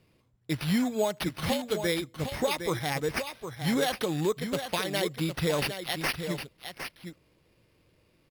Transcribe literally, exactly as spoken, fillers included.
If you want to cultivate the proper habits, you have to look at the finite details and execute